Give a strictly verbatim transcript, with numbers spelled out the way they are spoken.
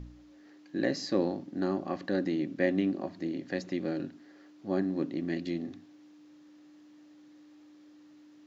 Less so now after the banning of the festival, one would imagine.